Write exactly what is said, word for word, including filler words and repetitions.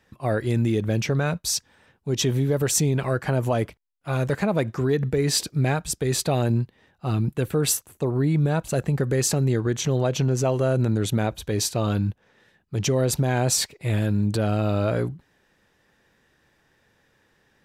are in the adventure maps, which if you've ever seen are kind of like, uh, they're kind of like grid-based maps based on, um, the first three maps I think are based on the original Legend of Zelda, and then there's maps based on Majora's Mask and uh,